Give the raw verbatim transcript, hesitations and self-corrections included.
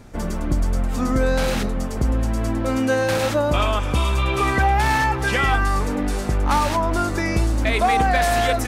Forever and ever. Uh, Forever young. I wanna be. Hey, may the best of your